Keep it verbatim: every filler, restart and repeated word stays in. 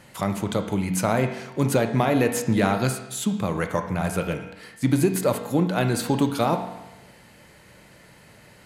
Frankfurter Polizei und seit Mai letzten Jahres Super Recognizerin. Sie besitzt aufgrund eines Fotograf